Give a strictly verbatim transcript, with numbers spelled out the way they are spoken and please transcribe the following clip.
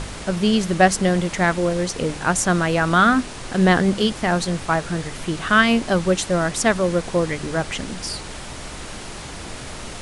Of these, the best known to travelers is Asamayama, a mountain eight thousand five hundred feet high, of which there are several recorded eruptions.